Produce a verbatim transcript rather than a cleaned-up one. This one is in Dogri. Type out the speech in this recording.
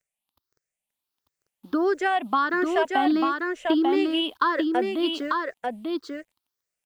दो ज्हार बारां शा पैह्लें टीमें गी हर अद्धे च